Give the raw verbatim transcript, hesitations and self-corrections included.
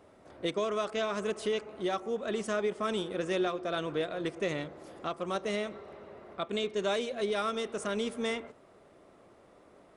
एक और वाक़या हज़रत शेख याकूब अली साहब इरफानी रज़ी अल्लाह तआला अन्हु लिखते हैं। आप फरमाते हैं अपने इब्तदाई अय्याम तसानीफ़ में